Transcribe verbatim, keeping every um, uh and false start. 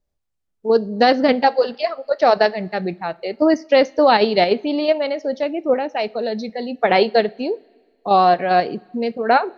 वो दस घंटा बोल के हमको चौदह घंटा बिठाते हैं, तो स्ट्रेस तो आ ही रहा है। इसीलिए मैंने सोचा कि थोड़ा साइकोलॉजिकली पढ़ाई करती हूँ और अ, इसमें थोड़ा